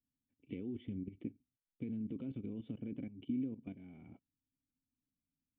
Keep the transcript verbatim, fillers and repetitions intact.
le huyen, ¿viste? Pero en tu caso, que vos sos re tranquilo para,